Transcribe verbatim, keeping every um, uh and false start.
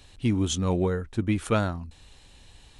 He was nowhere to be found.